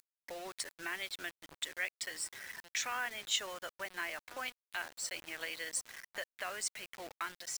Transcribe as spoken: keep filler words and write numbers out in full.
boards of management and directors try and ensure that when they appoint uh, senior leaders, that those people understand